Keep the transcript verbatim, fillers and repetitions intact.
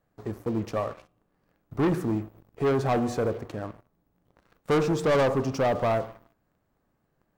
if fully charged. Briefly, here's how you set up the camera. First, you start off with your tripod.